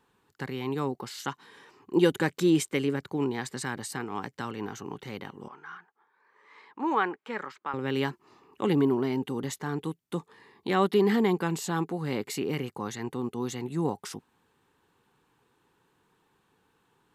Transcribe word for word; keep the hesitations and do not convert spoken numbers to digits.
tarien joukossa, jotka kiistelivät kunniasta saada sanoa, että olin asunut heidän luonaan. Muuan kerrospalvelija oli minulle entuudestaan tuttu, ja otin hänen kanssaan puheeksi erikoisen tuntuisen juoksu